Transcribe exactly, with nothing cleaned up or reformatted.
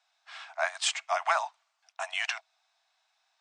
Uh, it's tr- I will, and you do...